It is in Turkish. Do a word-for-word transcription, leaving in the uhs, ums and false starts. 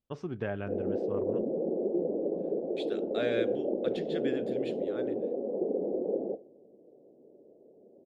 Nasıl bir değerlendirmesi var bunun? İşte e, bu açıkça belirtilmiş mi? Yani